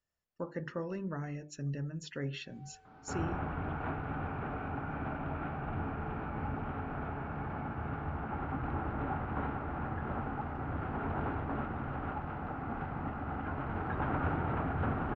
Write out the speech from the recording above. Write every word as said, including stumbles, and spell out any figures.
For controlling riots and demonstrations, see